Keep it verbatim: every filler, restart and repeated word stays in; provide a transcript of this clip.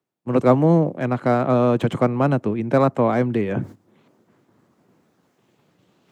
Menurut kamu enaka eee, cocokan mana tuh Intel atau AMD ya?